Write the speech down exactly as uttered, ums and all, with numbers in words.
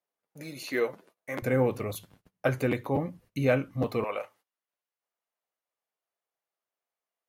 Dirigió, entre otros, al Telecom y al Motorola.